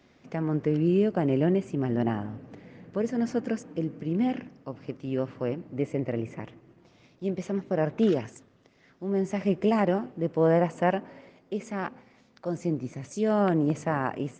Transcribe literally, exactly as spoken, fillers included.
Está en Montevideo, Canelones y Maldonado. Por eso nosotros el primer objetivo fue descentralizar. Y empezamos por Artigas, un mensaje claro de poder hacer esa concientización y esa,